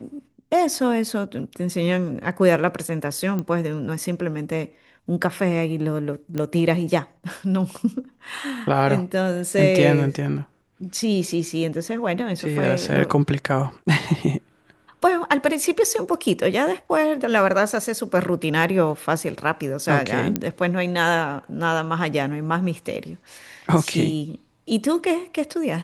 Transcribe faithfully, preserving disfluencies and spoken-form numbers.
Eso, eso, te, te enseñan a cuidar la presentación, pues de un- no es simplemente un café y lo, lo, lo tiras y ya, no. Claro, entiendo, Entonces, entiendo. sí, sí, sí, entonces bueno, eso Sí, debe fue ser lo... complicado. Pues al principio sí un poquito, ya después la verdad se hace súper rutinario, fácil, rápido, o sea, ya Ok, después no hay nada, nada más allá, no hay más misterio. ok. Sí. ¿Y tú qué, qué estudias?